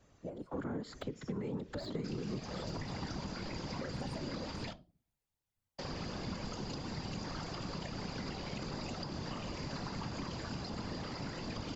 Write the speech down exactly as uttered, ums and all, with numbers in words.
Уральские пельмени, последний выпуск.